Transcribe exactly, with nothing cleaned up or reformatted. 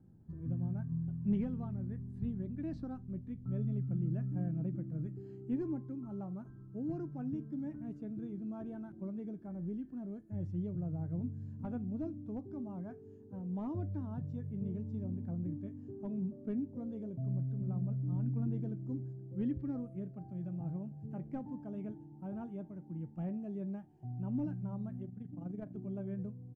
விதமான நிகழ்வானது ஸ்ரீ வெங்கடேஸ்வரா மெட்ரிக் மேல்நிலைப் பள்ளியில் நடைபெற்றது. இது மட்டும் அல்லாமல் ஒவ்வொரு பள்ளிக்குமே சென்று இது மாதிரியான குழந்தைகளுக்கான விழிப்புணர்வு செய்ய உள்ளதாகவும் அதன் முதல் துவக்கமாக மாவட்ட ஆட்சியர் இந்நிகழ்ச்சியில் வந்து கலந்துக்கிட்டு அவங்க பெண் குழந்தைகளுக்கு மட்டும் இல்லாமல் ஆண் குழந்தைகளுக்கும் விழிப்புணர்வு ஏற்படுத்தும் விதமாகவும் தற்காப்பு கலைகள் அதனால் ஏற்படக்கூடிய பயன்கள் என்ன, நம்மளை நாம் எப்படி பாதுகாத்து கொள்ள வேண்டும்